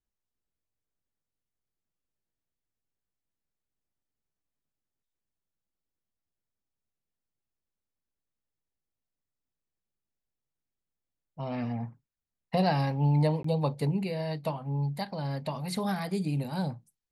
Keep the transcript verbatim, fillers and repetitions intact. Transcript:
À, thế là nhân nhân vật chính kia chọn chắc là chọn cái số hai chứ gì nữa.